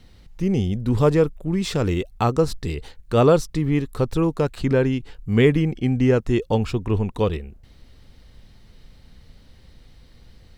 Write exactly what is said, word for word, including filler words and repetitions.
তিনি দুহাজার কুড়ি সালে আগস্টে কালারস টিভির খতরোঁ কা খিলাড়ি মেড ইন ইন্ডিয়াতে অংশগ্রহণ করেন।